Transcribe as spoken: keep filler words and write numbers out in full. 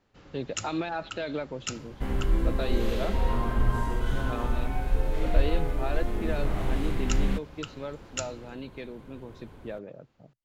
ठीक है, अब मैं आपसे अगला क्वेश्चन पूछूं, बताइए जरा। बताइए भारत की राजधानी दिल्ली को किस वर्ष राजधानी के रूप में घोषित किया गया था?